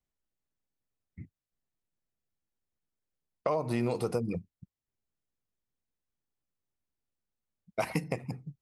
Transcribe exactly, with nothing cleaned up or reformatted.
اه، دي نقطة تانية.